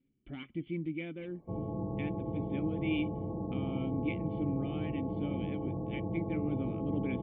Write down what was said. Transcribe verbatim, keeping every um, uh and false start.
practicing together at the facility, um, getting some run, and so it was, I think there was a little bit of